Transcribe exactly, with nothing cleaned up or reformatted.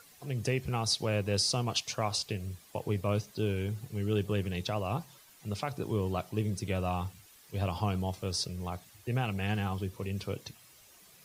something deep in us where there's so much trust in what we both do, and we really believe in each other. And the fact that we were like living together, we had a home office, and like the amount of man hours we put into it to